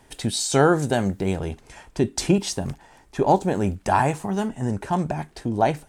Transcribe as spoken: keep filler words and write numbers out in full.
to serve them daily, to teach them, to ultimately die for them, and then come back to life